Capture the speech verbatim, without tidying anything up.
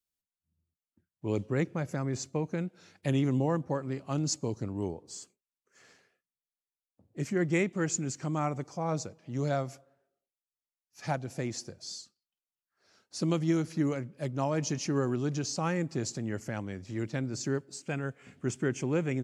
Will it break my family's spoken and, even more importantly, unspoken rules? If you're a gay person who's come out of the closet, you have had to face this. Some of you, if you acknowledge that you're a religious scientist in your family, that you attend the Center for Spiritual Living,